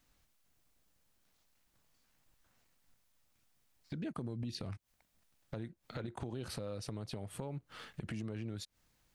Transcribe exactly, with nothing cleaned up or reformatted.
C'est bien comme hobby ça. Aller, aller courir, ça, ça maintient en forme. Et puis j'imagine aussi